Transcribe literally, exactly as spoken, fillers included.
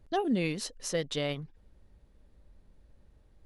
"No news," said Jane.